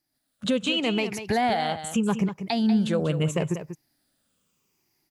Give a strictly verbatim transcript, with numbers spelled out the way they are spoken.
Georgina, Georgina makes Blair, Blair seem like an, like an angel, angel in this episode. episode.